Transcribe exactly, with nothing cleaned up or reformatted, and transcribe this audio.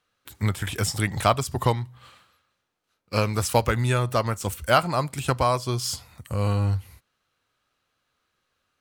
natürlich Essen, Trinken gratis bekommen. Ähm, das war bei mir damals auf ehrenamtlicher Basis. Äh,